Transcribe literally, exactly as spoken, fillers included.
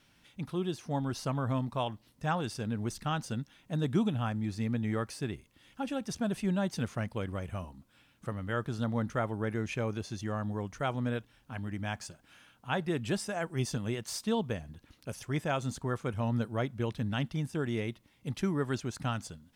include his former summer home called Taliesin in Wisconsin and the Guggenheim Museum in New York City. How'd you like to spend a few nights in a Frank Lloyd Wright home? From America's number one travel radio show, this is Your Arm World Travel Minute. I'm Rudy Maxa. I did just that recently at Stillbend, a three thousand square foot home that Wright built in nineteen thirty-eight in Two Rivers, Wisconsin.